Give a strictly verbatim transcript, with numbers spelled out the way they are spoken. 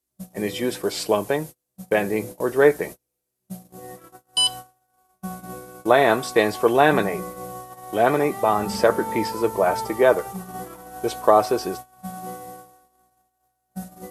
and is used for slumping, bending, or draping. LAM stands for laminate. Laminate bonds separate pieces of glass together. This process is